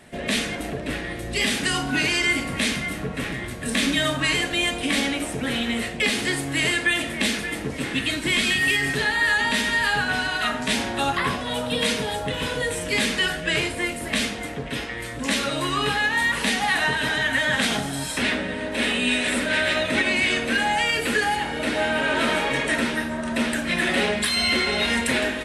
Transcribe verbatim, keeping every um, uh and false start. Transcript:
Just go with it, 'cause when you're with me I can't explain it. It's just different, we can take it slow. Oh, I like you to do this, skip the basics. Ooh, he's irreplaceable.